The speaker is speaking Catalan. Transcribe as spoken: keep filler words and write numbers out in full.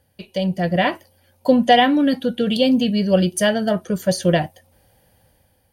El projecte integrat comptarà amb una tutoria individualitzada del professorat.